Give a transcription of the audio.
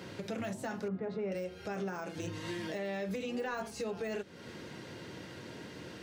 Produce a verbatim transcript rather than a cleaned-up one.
Per noi è sempre un piacere parlarvi. Eh, vi ringrazio per